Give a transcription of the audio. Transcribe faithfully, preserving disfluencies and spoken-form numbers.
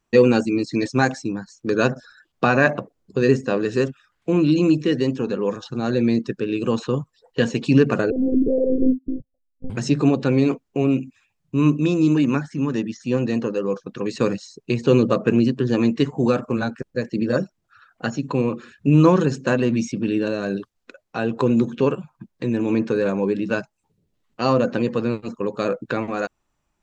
de unas dimensiones máximas, ¿verdad? Para poder establecer un límite dentro de lo razonablemente peligroso y asequible para el- así como también un un mínimo y máximo de visión dentro de los retrovisores. Esto nos va a permitir precisamente jugar con la creatividad, así como no restarle visibilidad al, al conductor en el momento de la movilidad. Ahora también podemos colocar cámaras